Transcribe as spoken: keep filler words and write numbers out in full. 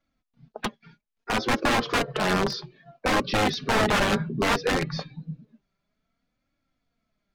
As with most reptiles, Belchuspondia lays eggs.